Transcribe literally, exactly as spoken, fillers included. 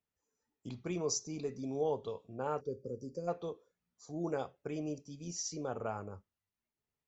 Il primo stile di nuoto nato e praticato fu una primitivissima rana.